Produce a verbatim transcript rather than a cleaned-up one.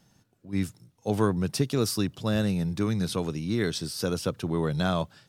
we've over meticulously planning and doing this over the years has set us up to where we're now